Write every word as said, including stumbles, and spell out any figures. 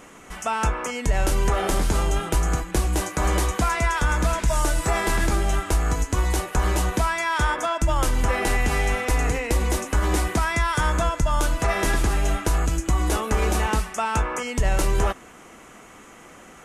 Babylon. Fire go burn them. Fire go burn them. Fire go burn them. Down in a Babylon.